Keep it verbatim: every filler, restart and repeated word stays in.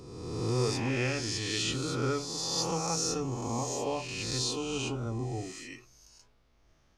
Mulheres estão passando uma foto de pessoas jogando golfe.